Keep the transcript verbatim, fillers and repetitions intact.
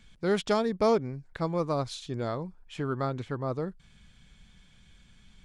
"There's Johnny Bowden come with us, you know," she reminded her mother.